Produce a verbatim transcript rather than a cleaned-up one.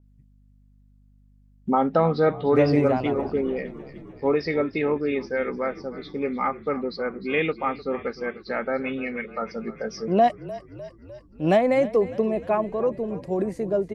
मानता हूँ सर, थोड़ी सी जल्दी गलती जाना हो मेरे गई को। है। थोड़ी सी गलती हो गई है सर, बस अब उसके लिए माफ कर दो सर। ले लो पाँच सौ रुपये सर, ज्यादा नहीं है मेरे पास अभी पैसे। नहीं नहीं नहीं, तो तुम एक काम करो, तुम थोड़ी सी गलती